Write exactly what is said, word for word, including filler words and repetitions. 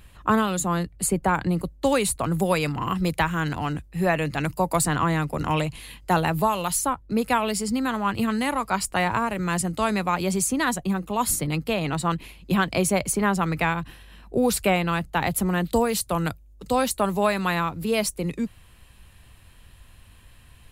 analysoin sitä niin kuin toiston voimaa, mitä hän on hyödyntänyt koko sen ajan, kun oli tälleen vallassa, mikä oli siis nimenomaan ihan nerokasta ja äärimmäisen toimivaa ja siis sinänsä ihan klassinen keino. Se on ihan, ei se sinänsä ole mikään uusi keino, että, että semmoinen toiston, toiston voima ja viestin y-